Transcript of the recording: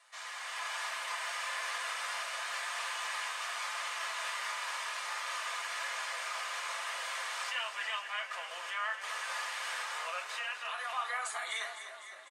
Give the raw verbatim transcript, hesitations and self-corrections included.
像不像拍恐怖片？我的天哪！打电话给人散音。